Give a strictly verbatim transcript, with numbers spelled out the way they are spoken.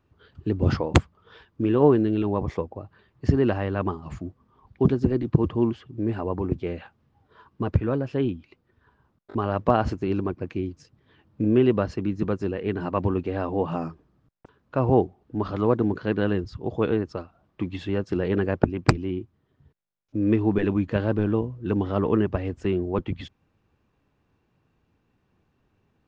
le boshofo. Mmele o eneng e leng wa bohlokwa e se le lehae la mafu, o tletse ka di-potholes mme ha wa bolokeha. Maphelo a lahlehile, malapa a setse e le maqaketse, mme le basebetsi ba tsela ena ha ba bolokeha ho hang. Ka hoo, mokgatlo wa Democratic Alliance o kgweetsa tokiso ya tsela ena ka pele pele, mme ho be le boikarabelo le moralo o nepahetseng wa tokiso.